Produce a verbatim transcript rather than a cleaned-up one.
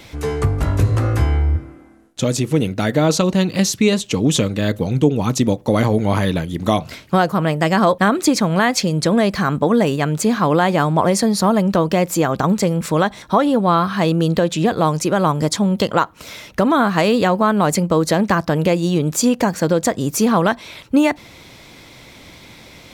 再次歡迎大家收聽 S B S 早上嘅廣東話節目，各位好，我係梁炎剛，我係鄺明，大家好。嗱，咁自從咧前總理譚寶離任之後咧，由莫里遜所領導嘅自由黨政府咧，可以話係面對住一浪接一浪嘅衝擊啦。咁啊喺有關內政部長達頓嘅議員資格受到質疑之後咧，呢一